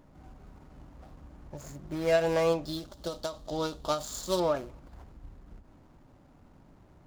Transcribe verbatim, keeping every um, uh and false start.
Сбер, найди, кто такой косой.